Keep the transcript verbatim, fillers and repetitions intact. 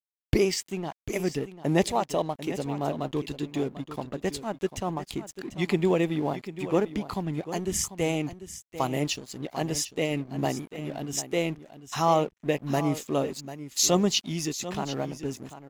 best thing I ever did. And that's why I tell my kids, I mean, my, my daughter did do a B Com, but that's why I did tell my kids, you can do whatever you want. If you got a B Com and you understand financials and you understand money and you understand how that money flows, so much easier to kind of run a business.